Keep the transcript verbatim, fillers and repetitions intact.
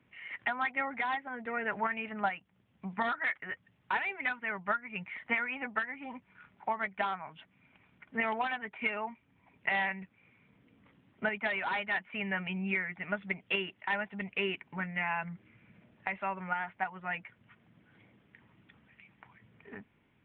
And, like, there were guys on the door that weren't even, like, Burger... I don't even know if they were Burger King. They were either Burger King or McDonald's. They were one of the two, and let me tell you, I had not seen them in years. It must have been eight. I must have been eight when um, I saw them last. That was, like...